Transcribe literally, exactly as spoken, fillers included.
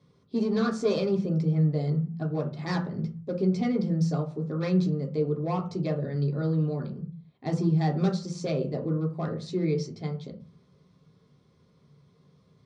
He did not say anything to him then of what had happened, but contented himself with arranging that they would walk together in the early morning, as he had much to say that would require serious attention.